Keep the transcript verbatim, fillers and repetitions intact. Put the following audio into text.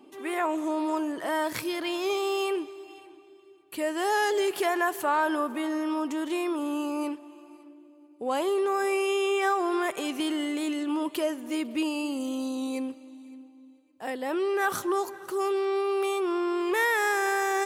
بيعهم الآخرين كذلك نفعل بالمجرمين ويل يومئذ للمكذبين ألم نخلقكم من ماء